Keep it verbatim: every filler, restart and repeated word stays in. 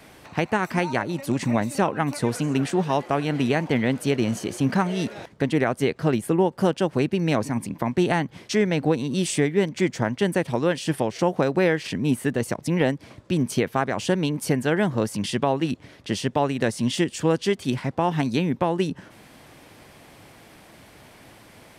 还大开亚裔族群玩笑，让球星林书豪、导演李安等人接连写信抗议。根据了解，克里斯洛克这回并没有向警方备案。至于美国影艺学院据传正在讨论是否收回威尔史密斯的小金人，并且发表声明谴责任何刑事暴力。只是暴力的形式除了肢体，还包含言语暴力。